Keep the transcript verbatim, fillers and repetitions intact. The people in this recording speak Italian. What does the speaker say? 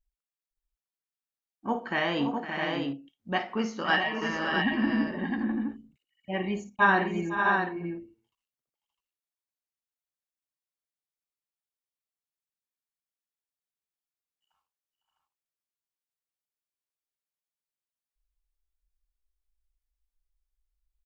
Ok, ok. Beh, questo è, eh, è risparmio. Risparmio.